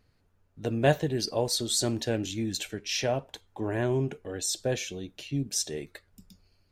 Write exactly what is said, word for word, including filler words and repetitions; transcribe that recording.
The method is also sometimes used for chopped, ground, or especially cube steak.